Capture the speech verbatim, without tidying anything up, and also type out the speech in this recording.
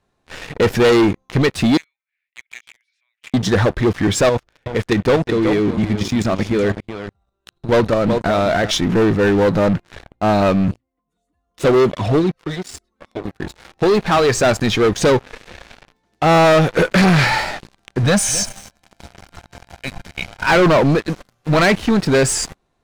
If they commit to you, you can need you to help heal for yourself. If they don't go you, you can just use on the healer. Well done. Uh, actually, very, very well done. Um, so we have Holy Priest. Holy Priest. Holy Pally Assassination Rogue. So, uh, this, I don't know. When I queue into this,